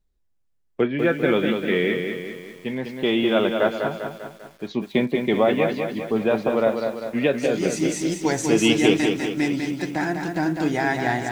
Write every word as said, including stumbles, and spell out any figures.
Pues yo ya te lo dije, tienes que ir a la casa, es urgente que vayas y pues ya sabrás. Yo ya te Sí, sí, advertí, sí, pues te sí, sí, ya me, dije. me, me dijiste tanto, tanto, ya, ya, ya.